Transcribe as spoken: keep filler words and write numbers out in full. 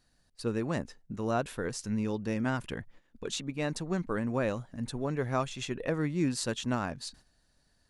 So they went, the lad first and the old dame after, but she began to whimper and wail, and to wonder how she should ever use such knives.